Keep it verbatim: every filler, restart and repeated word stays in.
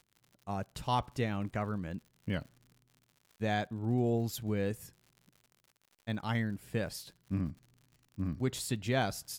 uh, top-down government yeah. that rules with an iron fist, mm-hmm. Mm-hmm. which suggests